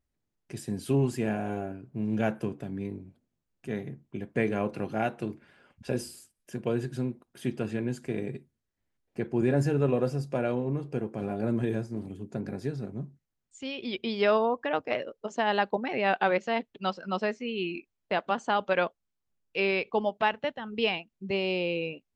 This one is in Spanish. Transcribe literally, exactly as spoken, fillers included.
que se ensucia, un gato también que le pega a otro gato. O sea, es- se puede decir que son situaciones que, que pudieran ser dolorosas para unos, pero para la gran mayoría nos resultan graciosas, ¿no? Sí, y, y yo creo que, o sea, la comedia a veces, no, sé- no sé si te ha pasado, pero eh, como parte también